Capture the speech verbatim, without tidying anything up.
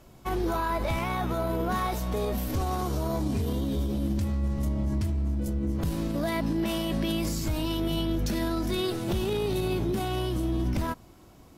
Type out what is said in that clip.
And whatever lies before me, let me be singing till the evening comes.